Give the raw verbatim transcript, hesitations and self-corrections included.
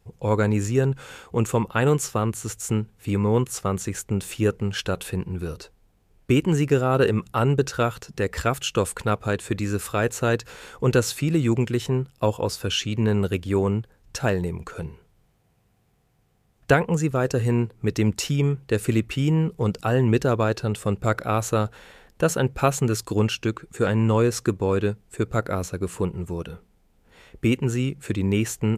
organisieren und vom einundzwanzigsten bis fünfundzwanzigsten vierten stattfinden wird. Beten Sie gerade im Anbetracht der Kraftstoffknappheit für diese Freizeit und dass viele Jugendlichen auch aus verschiedenen Regionen teilnehmen können. Danken Sie weiterhin mit dem Team der Philippinen und allen Mitarbeitern von Pag-asa, dass ein passendes Grundstück für ein neues Gebäude für Pag-asa gefunden wurde. Beten Sie für die nächsten